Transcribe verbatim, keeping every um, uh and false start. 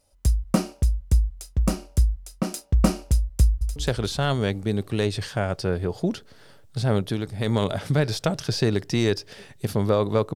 Zeggen, de samenwerking binnen het college gaat uh, heel goed. Dan zijn we natuurlijk helemaal bij de start geselecteerd in van welke, welke